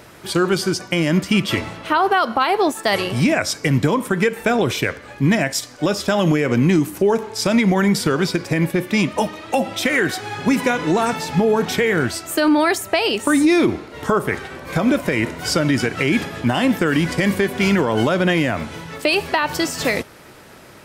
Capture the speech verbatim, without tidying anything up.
services and teaching. How about Bible study? Yes, and don't forget fellowship. Next, let's tell them we have a new fourth Sunday morning service at ten fifteen. Oh, oh, chairs! We've got lots more chairs. So more space. For you. Perfect. Come to Faith Sundays at eight, nine thirty, ten fifteen, or eleven a m Faith Baptist Church.